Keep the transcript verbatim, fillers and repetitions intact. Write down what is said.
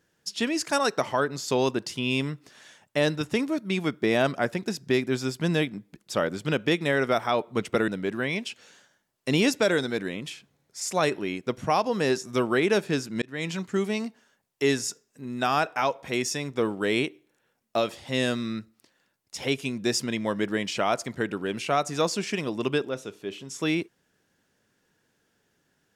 Jimmy's kind of like the heart and soul of the team. And the thing with me with Bam, I think this big, there's this been, sorry, there's been a big narrative about how much better in the mid-range. And he is better in the mid-range, slightly. The problem is the rate of his mid-range improving is not outpacing the rate of him taking this many more mid-range shots compared to rim shots. He's also shooting a little bit less efficiently.